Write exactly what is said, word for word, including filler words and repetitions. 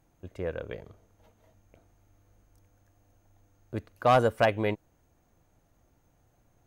will tear away. Which cause a fragment